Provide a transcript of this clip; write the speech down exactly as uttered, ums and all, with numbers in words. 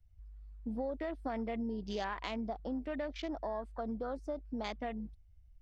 voter-funded media, and the introduction of condorcet methods